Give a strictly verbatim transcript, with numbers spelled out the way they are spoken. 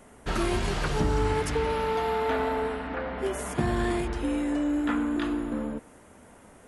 beside you.